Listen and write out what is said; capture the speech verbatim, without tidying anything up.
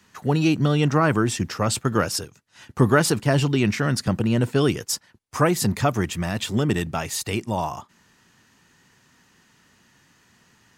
twenty-eight million drivers who trust Progressive. Progressive Casualty Insurance Company and Affiliates. Price and coverage match limited by state law.